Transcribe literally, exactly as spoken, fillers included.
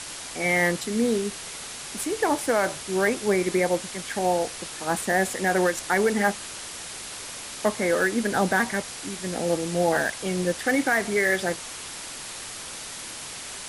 And to me, it seemed also a great way to be able to control the process. In other words, I wouldn't have, okay, or even, I'll back up even a little more. In the twenty-five years I've